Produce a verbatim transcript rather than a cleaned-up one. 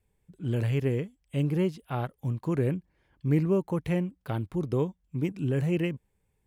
ᱞᱟᱹᱲᱦᱟᱹᱭ ᱨᱮ ᱤᱝᱨᱮᱡᱽ ᱟᱨ ᱩᱱᱠᱩ ᱨᱮᱱ ᱢᱤᱞᱣᱟᱹ ᱠᱚᱴᱷᱮᱱ ᱠᱟᱱᱯᱩᱨ ᱫᱚ ᱢᱤᱫ ᱞᱟᱹᱲᱦᱟᱹᱭ ᱨᱮ